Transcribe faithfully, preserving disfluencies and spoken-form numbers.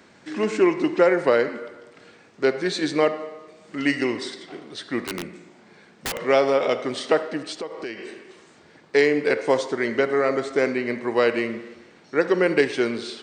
It's crucial to clarify that this is not legal scrutiny, but rather a constructive stocktake aimed at fostering better understanding and providing recommendations